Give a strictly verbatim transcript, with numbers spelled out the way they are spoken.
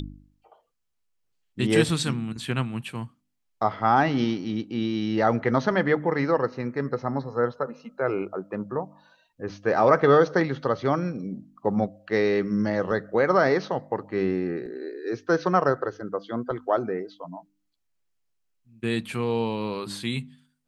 De Y hecho, eso es, se menciona mucho. ajá, y, y- y aunque no se me había ocurrido recién que empezamos a hacer esta visita al, al templo, este, ahora que veo esta ilustración, como que me recuerda a eso, porque esta es una representación tal cual de eso, ¿no? De hecho, sí.